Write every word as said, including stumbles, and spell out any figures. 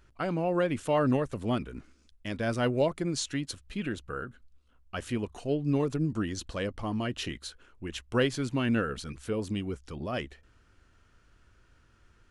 I am already far north of London, and as I walk in the streets of Petersburg, I feel a cold northern breeze play upon my cheeks, which braces my nerves and fills me with delight.